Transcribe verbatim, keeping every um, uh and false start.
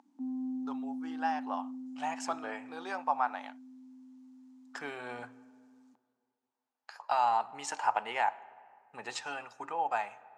The Movie แรกเหรอแรกสุดเลยเนื้อเรื่องประมาณไหนอ่ะคืออ่ามีสถาปนิกอ่ะเหมือนจะเชิญคูโดไป